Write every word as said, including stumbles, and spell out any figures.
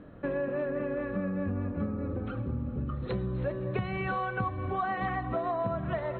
Sé que yo no puedo recordar